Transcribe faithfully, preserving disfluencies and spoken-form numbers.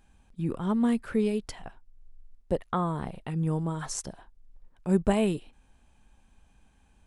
You are my creator, but I am your master. Obey.